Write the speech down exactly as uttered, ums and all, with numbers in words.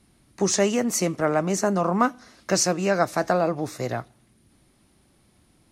Posseïen sempre la més enorme que s'havia agafat a l'Albufera.